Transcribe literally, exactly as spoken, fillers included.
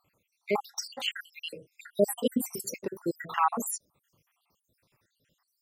The things is typically housed